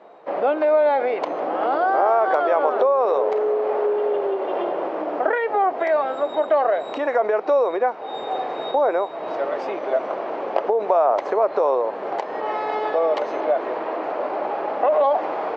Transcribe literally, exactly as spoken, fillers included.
¿Dónde va la vida? Ah, ah, cambiamos todo. Rey por peón, doctor Torres. Quiere cambiar todo, mirá. Bueno. Se recicla. Pumba, se va todo. Todo reciclaje. Oh, oh.